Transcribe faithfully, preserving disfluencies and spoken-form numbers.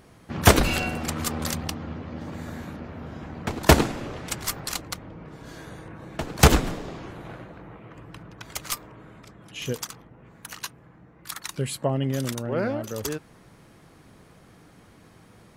Shit. They're spawning in and running around, bro.